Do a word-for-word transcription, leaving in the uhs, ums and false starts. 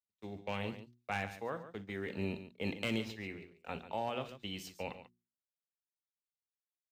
two point five four could be written in any three ways, and all of these forms.